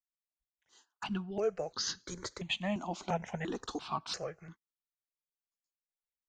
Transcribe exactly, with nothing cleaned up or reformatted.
Eine Wallbox dient dem schnellen Aufladen von Elektrofahrzeugen.